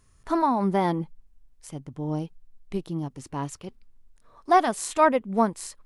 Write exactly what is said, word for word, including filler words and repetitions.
"Come on, then," said the boy, picking up his basket. "Let us start at once.